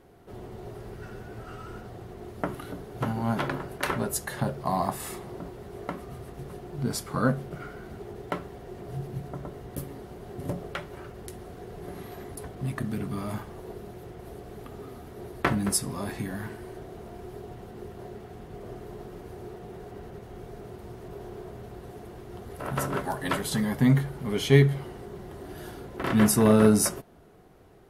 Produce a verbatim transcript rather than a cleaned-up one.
You know what? Let's cut off this part. Make a bit of a peninsula here. That's a bit more interesting, I think, of a shape. Peninsulas